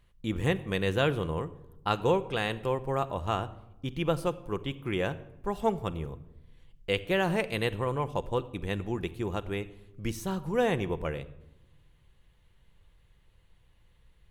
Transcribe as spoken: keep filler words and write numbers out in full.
Event মেনেজাৰজনৰ আগৰ ক্লায়েণ্টৰ পৰা অহা ইতিবাচক প্ৰতিক্ৰিয়া প্ৰশংসনীয়। একেৰাহে এনেধৰণৰ সফল ইভেণ্টবোৰ দেখি অহাটোৱে বিশ্বাস ঘূৰাই আনিব পাৰে।